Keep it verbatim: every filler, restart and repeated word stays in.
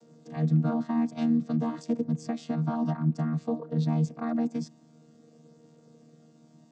uit een Belgaard en vandaag zit ik met Sascha Walder aan tafel. Zij is arbeids-